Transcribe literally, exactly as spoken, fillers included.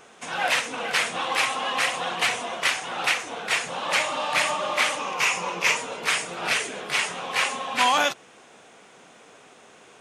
ماه